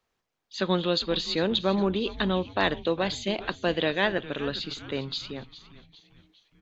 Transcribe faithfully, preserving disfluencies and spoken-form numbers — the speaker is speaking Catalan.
Segons les versions, va morir en el part o va ser apedregada per l'assistència.